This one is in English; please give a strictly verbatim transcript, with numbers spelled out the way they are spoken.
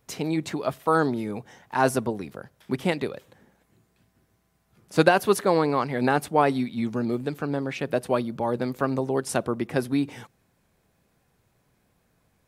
continue to affirm you as a believer. We can't do it. So that's what's going on here, and that's why you, you remove them from membership. That's why you bar them from the Lord's Supper, because we